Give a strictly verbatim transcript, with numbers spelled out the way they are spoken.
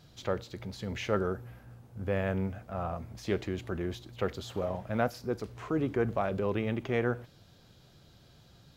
starts to consume sugar, then um, C O two is produced, it starts to swell, and that's, that's a pretty good viability indicator.